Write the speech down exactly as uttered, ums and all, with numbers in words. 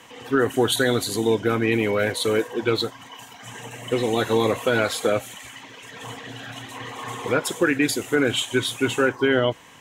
three oh four stainless is a little gummy anyway, so it, it doesn't doesn't like a lot of fast stuff. But that's a pretty decent finish, just just right there. I'll